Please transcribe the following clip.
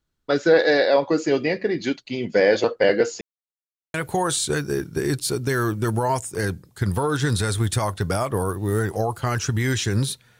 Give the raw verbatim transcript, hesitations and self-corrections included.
Mas é, é uma coisa assim, eu nem acredito que inveja pega assim. And of course, it's their their Roth conversions, as we talked about, or or contributions